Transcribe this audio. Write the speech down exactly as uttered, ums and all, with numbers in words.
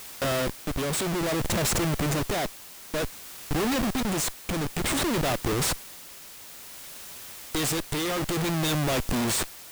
Uh, we also do a lot of testing and things like that. But one other thing that's kind of interesting about this is that they are giving them like these